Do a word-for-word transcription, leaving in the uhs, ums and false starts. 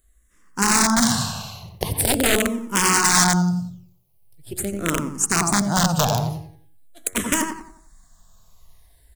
Uh, that's it, again. Um, I keep saying, um, stop saying, um,